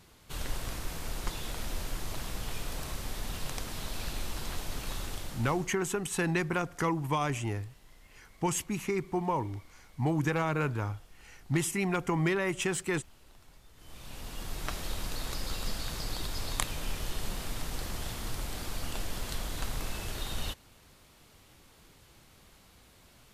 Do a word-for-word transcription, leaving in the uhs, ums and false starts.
Naučil jsem se nebrat kalup vážně. Pospíchej pomalu, moudrá rada. Myslím na to milé české...